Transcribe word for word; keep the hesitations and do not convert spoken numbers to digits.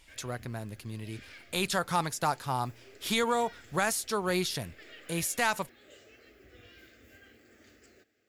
to recommend the community. H R comics dot com, Hero Restoration, a staff of